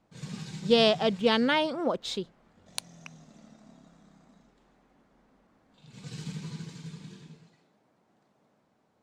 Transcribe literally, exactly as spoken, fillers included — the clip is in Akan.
Yɛɛ aduanan nwɔtwe.